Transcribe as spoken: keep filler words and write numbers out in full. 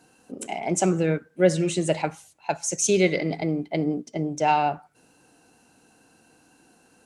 and some of the resolutions that have have succeeded and and and and uh,